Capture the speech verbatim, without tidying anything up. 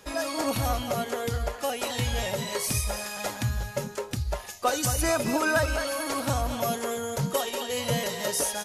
कैसे भूलैलू हमर